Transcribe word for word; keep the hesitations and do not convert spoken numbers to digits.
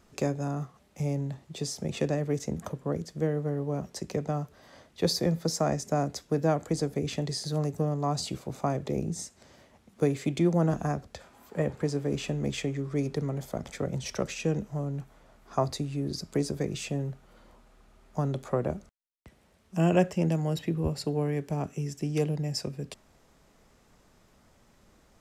gather and just make sure that everything cooperates very, very well together. Just to emphasize that without preservation, this is only going to last you for five days. But if you do want to add uh, preservation, make sure you read the manufacturer instruction on how to use the preservation on the product. Another thing that most people also worry about is the yellowness of it.